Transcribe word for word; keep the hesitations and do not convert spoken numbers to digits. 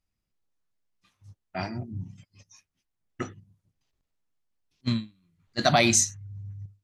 Đó. Database.